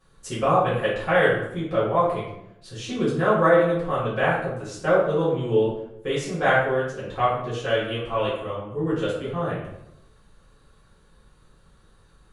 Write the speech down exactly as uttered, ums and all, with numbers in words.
See Bobbin had tired her feet by walking, so she was now riding upon the back of the stout little mule, facing backwards and talking to Shaggy and Polychrome, who were just behind.